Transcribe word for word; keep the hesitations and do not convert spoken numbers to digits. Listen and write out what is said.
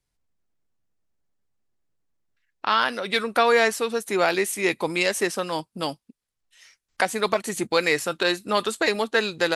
Ah, no, yo nunca voy a esos festivales y de comidas y eso no, no, casi no participo en eso. Entonces, nosotros pedimos del- de